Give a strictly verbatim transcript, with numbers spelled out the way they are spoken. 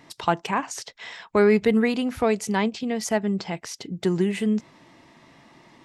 podcast, where we've been reading Freud's nineteen oh seven text, Delusions.